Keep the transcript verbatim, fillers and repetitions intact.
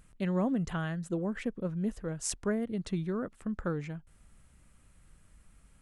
In Roman times, the worship of Mithra spread into Europe from Persia.